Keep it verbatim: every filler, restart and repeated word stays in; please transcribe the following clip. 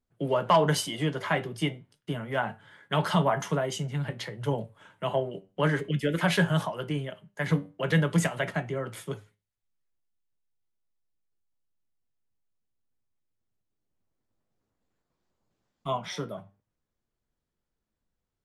我抱着喜剧的态度进电影院，然后看完出来心情很沉重，然后我我只我觉得它是很好的电影，但是我真的不想再看第二次。啊，是的。